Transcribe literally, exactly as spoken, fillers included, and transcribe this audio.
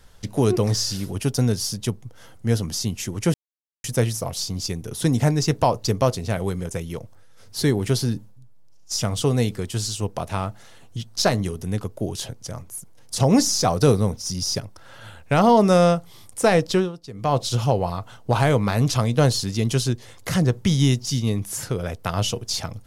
过的东西，我就真的是就没有什么兴趣，我就去再去找新鲜的。所以你看那些报简报剪下来，我也没有在用，所以我就是享受那个，就是说把它占有的那个过程，这样子。从小就有那种迹象。然后呢，在就是简报之后啊，我还有蛮长一段时间就是看着毕业纪念册来打手枪。